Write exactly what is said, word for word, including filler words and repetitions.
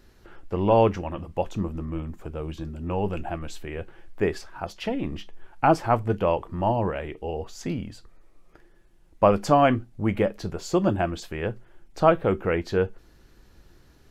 The large one at the bottom of the moon for those in the northern hemisphere, this has changed, as have the dark mare or seas. By the time we get to the southern hemisphere, Tycho crater